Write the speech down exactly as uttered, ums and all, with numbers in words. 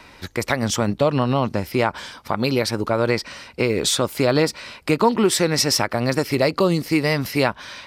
que están en su entorno, ¿no? Os decía, familias, educadores eh, sociales. ¿Qué conclusiones se sacan? Es decir, ¿hay coincidencia